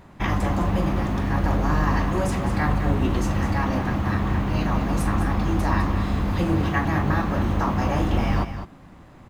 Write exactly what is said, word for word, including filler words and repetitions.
อาจจะต้องเป็นอย่างนั้นนะคะแต่ว่าด้วยสถานการณ์โควิดหรือสถานการณ์อะไรต่างๆทำให้เราไม่สามารถที่จะพยุงพนักงานมากกว่านี้ต่อไปได้อีกแล้ว